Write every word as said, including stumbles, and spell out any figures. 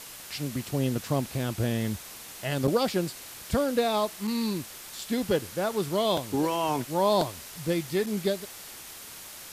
between the Trump campaign and the Russians. Turned out, mm, stupid. That was wrong. Wrong. Wrong. They didn't get...